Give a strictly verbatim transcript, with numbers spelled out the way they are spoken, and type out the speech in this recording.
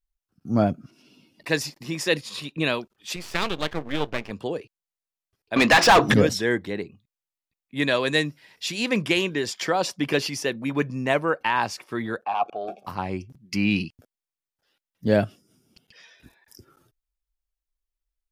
Right. Because he said, she, you know, she sounded like a real bank employee. I mean, that's how good yes. they're getting. You know, and then she even gained his trust because she said, we would never ask for your Apple I D. Yeah.